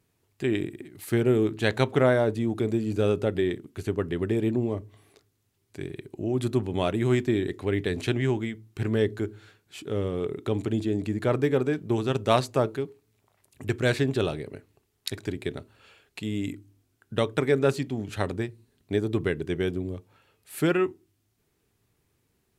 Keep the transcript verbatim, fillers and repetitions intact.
ਅਤੇ ਫਿਰ ਚੈੱਕਅਪ ਕਰਾਇਆ ਜੀ। ਉਹ ਕਹਿੰਦੇ ਜੀ ਜ਼ਿਆਦਾ ਤੁਹਾਡੇ ਕਿਸੇ ਵੱਡੇ ਵਡੇਰੇ ਨੂੰ ਆ। ਅਤੇ ਉਹ ਜਦੋਂ ਬਿਮਾਰੀ ਹੋਈ ਤਾਂ ਇੱਕ ਵਾਰੀ ਟੈਨਸ਼ਨ ਵੀ ਹੋ ਗਈ। ਫਿਰ ਮੈਂ ਇੱਕ ਕੰਪਨੀ ਚੇਂਜ ਕੀਤੀ। ਕਰਦੇ ਕਰਦੇ ਦੋ ਹਜ਼ਾਰ ਦਸ ਤੱਕ ਡਿਪਰੈਸ਼ਨ ਚਲਾ ਗਿਆ ਮੈਂ ਇੱਕ ਤਰੀਕੇ ਨਾਲ, ਕਿ ਡਾਕਟਰ ਕਹਿੰਦਾ ਸੀ ਤੂੰ ਛੱਡ ਦੇ, ਨਹੀਂ ਤਾਂ ਤੂੰ ਬੈੱਡ 'ਤੇ ਪੈ ਜਾਊਗਾ। ਫਿਰ